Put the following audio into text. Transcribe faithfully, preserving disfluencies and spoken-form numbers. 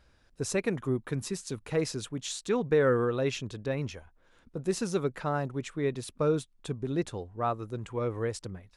The second group consists of cases which still bear a relation to danger, but this is of a kind which we are disposed to belittle rather than to overestimate.